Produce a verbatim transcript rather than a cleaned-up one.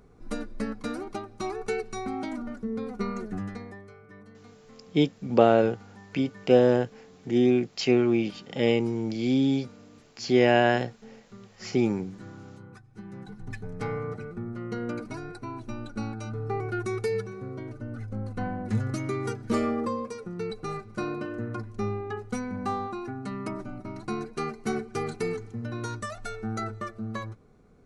Iqbal Peter Gilchrist and Yee Chia Hsing.